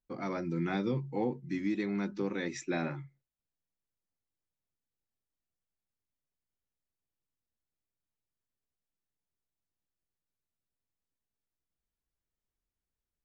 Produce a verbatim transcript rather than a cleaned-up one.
abandonado o vivir en una torre aislada.